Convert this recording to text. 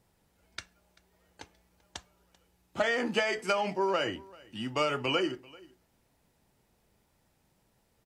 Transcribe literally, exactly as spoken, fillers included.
Pancakes on parade. You better believe it.